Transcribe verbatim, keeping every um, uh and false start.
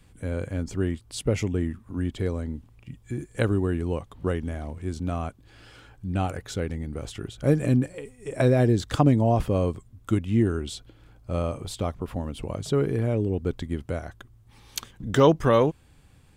uh, and three, specialty retailing everywhere you look right now is not not exciting investors. And, and that is coming off of good years uh, stock performance-wise. So it had a little bit to give back. GoPro